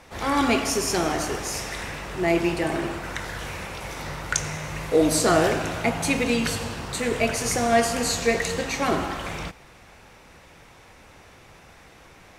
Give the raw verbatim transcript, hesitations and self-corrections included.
Arm exercises may be done. Also, activities to exercise and stretch the trunk.